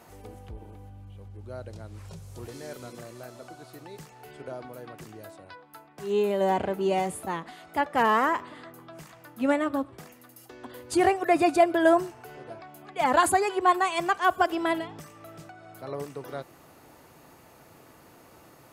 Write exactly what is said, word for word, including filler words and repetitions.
kultur shock juga dengan kuliner dan lain-lain. Tapi kesini sudah mulai makin biasa. Ih, luar biasa. Kakak, gimana Bob? Cireng udah jajan belum? Udah. Udah, rasanya gimana? Enak apa gimana? Kalau untuk ras